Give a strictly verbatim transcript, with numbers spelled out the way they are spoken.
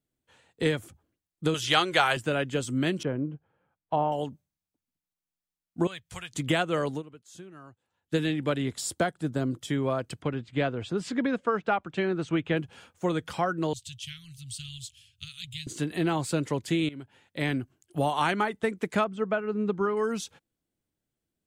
if those young guys that I just mentioned all really put it together a little bit sooner than anybody expected them to uh, to put it together. So this is going to be the first opportunity this weekend for the Cardinals to challenge themselves uh, against an N L Central team. And while I might think the Cubs are better than the Brewers,